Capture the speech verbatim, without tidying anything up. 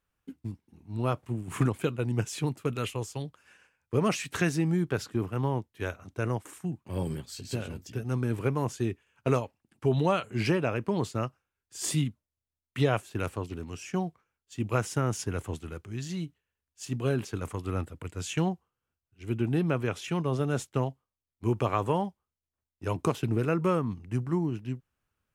M moi, pou voulant faire de l'animation, toi de la chanson, vraiment, je suis très ému parce que vraiment, tu as un talent fou. Oh merci, c'est gentil. Non mais vraiment, c'est alors, pour moi, j'ai la réponse, hein. Si Piaf, c'est la force de l'émotion, si Brassens, c'est la force de la poésie, si Brel, c'est la force de l'interprétation, je vais donner ma version dans un instant. Mais auparavant, il y a encore ce nouvel album, du blues, du